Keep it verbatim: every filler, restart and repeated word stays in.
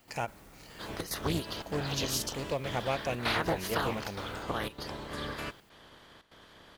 ครับคุณรู้ตัวไหมครับว่าตอนนี้ผมเรียกคุณมาทำไม